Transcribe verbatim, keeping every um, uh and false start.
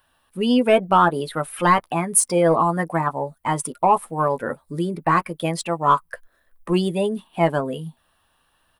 Three red bodies were flat and still on the gravel as the off-worlder leaned back against a rock, breathing heavily.